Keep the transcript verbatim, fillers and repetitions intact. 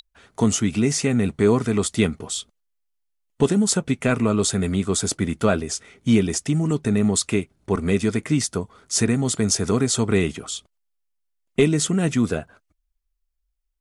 con su iglesia en el peor de los tiempos. Podemos aplicarlo a los enemigos espirituales, y el estímulo tenemos que, por medio de Cristo, seremos vencedores sobre ellos. Él es una ayuda